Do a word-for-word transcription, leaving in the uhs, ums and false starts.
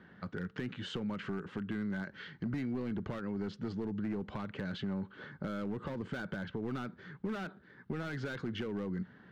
out there. Thank you so much for, for doing that and being willing to partner with us, this little video podcast. You know, uh, we're called the Fatbacks, but we're not we're not we're not exactly Joe Rogan.